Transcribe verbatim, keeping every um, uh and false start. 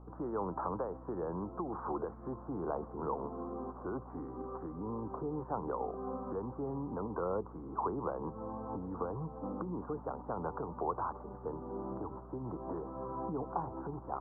借用唐代诗人杜甫的诗句来形容，此曲只应天上有，人间能得几回闻。语文比你所想象的更博大情深，用心领略，用爱分享。